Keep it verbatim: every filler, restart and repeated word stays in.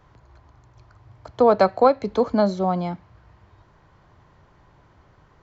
кто такой петух на зоне